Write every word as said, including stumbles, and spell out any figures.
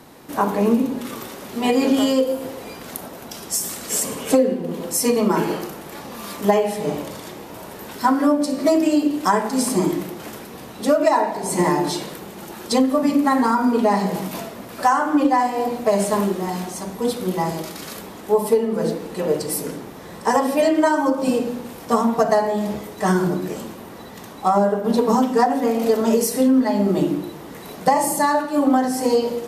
आप कहेंगे? मेरे लिए फिल्म सिनेमा लाइफ है। हम लोग जितने भी आर्टिस्ट हैं, जो भी आर्टिस्ट हैं आज, जिनको भी इतना नाम मिला है, काम मिला है, पैसा मिला है, सब कुछ मिला है, वो फिल्म के वजह से। अगर फिल्म ना होती तो हम पता नहीं कहाँ होते। और मुझे बहुत गर्व है कि मैं इस फिल्म लाइन में दस साल की उम्र से